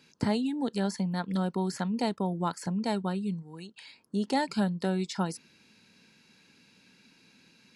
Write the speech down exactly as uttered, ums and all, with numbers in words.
體院沒有成立內部審計部或審計委員會，以加強對財政